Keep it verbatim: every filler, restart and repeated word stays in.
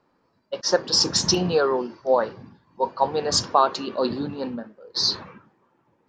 Except a sixteen-year-old boy were Communist Party or Union members.